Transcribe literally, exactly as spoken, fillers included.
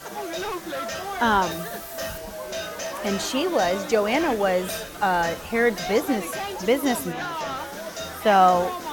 Um, and she was, Joanna was uh, Herod's business business manager. So